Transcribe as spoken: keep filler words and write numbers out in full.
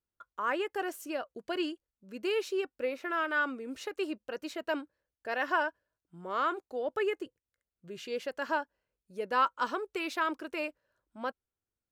आयकरस्य उपरि विदेशीयप्रेषणानां विंशतिः प्रतिशतं करः मां कोपयति, विशेषतः यदा अहं तेषां कृते मत्